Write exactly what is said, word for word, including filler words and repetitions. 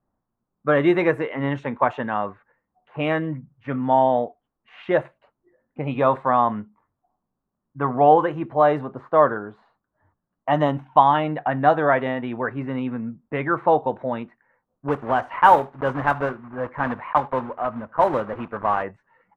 but I do think it's an interesting question of, can Jamal shift? Can he go from the role that he plays with the starters and then find another identity where he's an even bigger focal point with less help, doesn't have the, the kind of help of, of Nikola that he provides,